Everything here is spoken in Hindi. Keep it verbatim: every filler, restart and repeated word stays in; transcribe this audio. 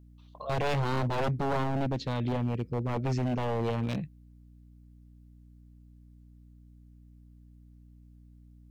अरे हाँ भाई, दुआओं ने बचा लिया मेरे को, भाभी जिंदा हो गया मैं।